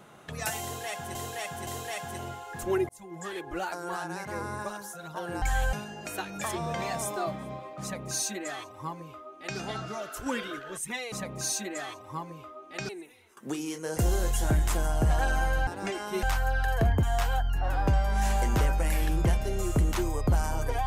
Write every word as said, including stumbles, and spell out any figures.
We are connected, connected, connected. twenty-two hundred block, my nigga. Props to the homie. Talking to Ernesto. Check the shit out, homie. And the homegirl Twitty was hand. Check the shit out, homie. And in it. We in the hood turned up. Make it. And there ain't nothing you can do about it.